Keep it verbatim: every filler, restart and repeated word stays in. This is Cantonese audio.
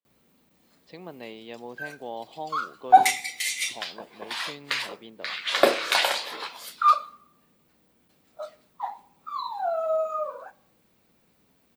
請問你有冇聽過康湖居唐綠里村喺邊度？